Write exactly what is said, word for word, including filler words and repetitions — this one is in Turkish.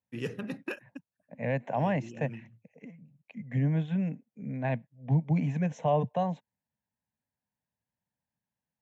Yani. Evet ama Eee, işte, yani. eee, gü günümüzün, yani, bu bu hizmeti sağladıktan